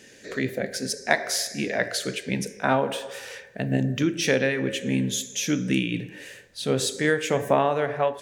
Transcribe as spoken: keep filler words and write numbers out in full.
Prefix is ex, ex, which means out, and then ducere, which means to lead. So a spiritual father helps